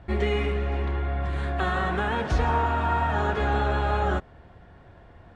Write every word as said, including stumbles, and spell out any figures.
I'm a child.